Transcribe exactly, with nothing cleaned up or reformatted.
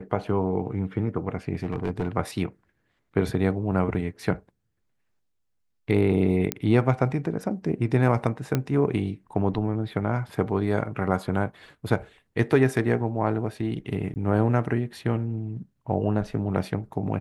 espacio infinito, por así decirlo, desde el vacío, pero sería como una proyección. Eh, y es bastante interesante y tiene bastante sentido y como tú me mencionabas, se podía relacionar, o sea, esto ya sería como algo así, eh, no es una proyección o una simulación como